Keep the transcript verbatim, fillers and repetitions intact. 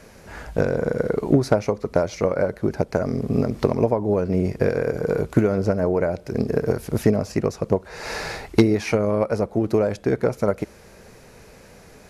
Úszásoktatásra elküldhetem, nem tudom, lovagolni, külön zeneórát finanszírozhatok, és ez a kulturális tőke aztán, aki